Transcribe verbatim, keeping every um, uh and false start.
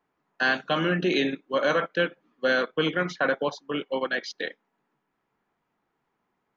and community inn were erected where pilgrims had a possible overnight stay.